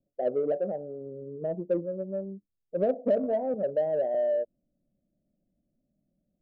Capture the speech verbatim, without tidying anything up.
tại vì là cái thằng Man City nó nó nó rớt sớm quá, thành ra là